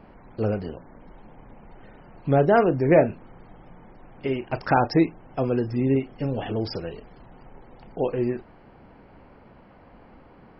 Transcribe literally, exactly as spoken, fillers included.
laga dhigo maadaama degaan ay adkaatay ama la diiday in wax lagu sameeyo oo ay